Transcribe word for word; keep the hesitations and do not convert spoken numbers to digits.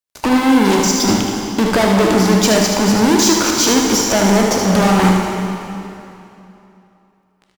Кузнечики. И как бы изучать кузнечик, чей пистолет дома.